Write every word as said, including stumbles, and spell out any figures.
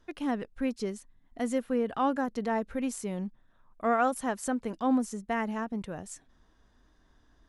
habit preaches as if we had all got to die pretty soon, or else have something almost as bad happen to us.